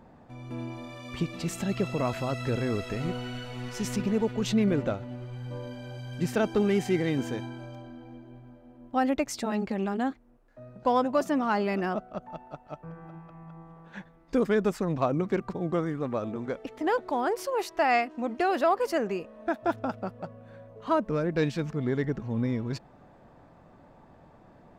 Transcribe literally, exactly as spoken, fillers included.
फिर जिस तरह के खुराफात कर रहे होते हैं उसे सीखने को कुछ नहीं मिलता, जिस तरह तुम नहीं सीख रहे इनसे। पॉलिटिक्स ज्वाइन कर लो ना, कौम को संभाल लेना। तो मैं तो संभाल लूं, फिर कौम को भी संभाल लूंगा। इतना कौन सोचता है, बुढ़े हो जाओगे जल्दी। हाँ, तुम्हारी टेंशन को ले लेके तो होना ही है मुझे।